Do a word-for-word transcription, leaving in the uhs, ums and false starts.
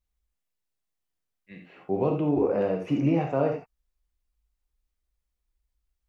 إمم. وبرضه آآ في ليها فوايد